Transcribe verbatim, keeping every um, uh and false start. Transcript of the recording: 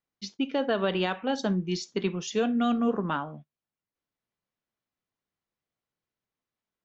Estadística de variables amb distribució no normal.